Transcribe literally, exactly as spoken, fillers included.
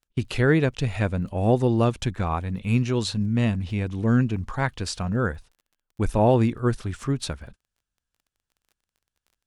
He carried up to heaven all the love to God and angels and men he had learned and practiced on earth, with all the earthly fruits of it.